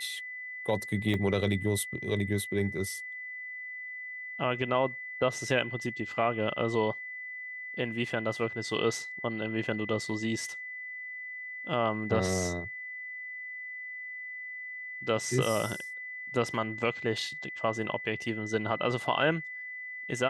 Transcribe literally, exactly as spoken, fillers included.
nicht Gott gegeben oder religiös, religiös bedingt ist. Aber genau das ist ja im Prinzip die Frage. Also inwiefern das wirklich so ist und inwiefern du das so siehst. Ähm, dass, Äh, dass, äh, ist, dass man wirklich quasi einen objektiven Sinn hat. Also vor allem, ich sag